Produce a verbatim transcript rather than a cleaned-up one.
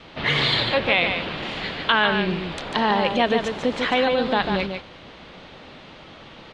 Okay. Um, uh, yeah, the, the title of that mix